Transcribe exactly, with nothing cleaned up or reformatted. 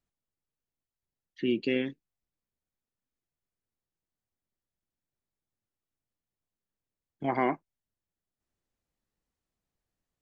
ठीक है। हाँ हाँ।